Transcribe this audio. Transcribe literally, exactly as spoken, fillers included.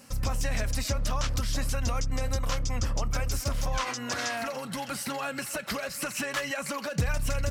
Passt ja heftig on top, du stehst den Leuten in den Rücken und bendest nach vorne. Flo, du bist nur ein Mister Krabs, das Szene, ja sogar der hat seine